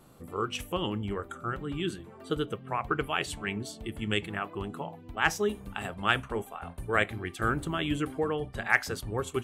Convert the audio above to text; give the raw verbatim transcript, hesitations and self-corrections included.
Verge phone you are currently using so that the proper device rings if you make an outgoing call. Lastly, I have my profile, where I can return to my user portal to access more switch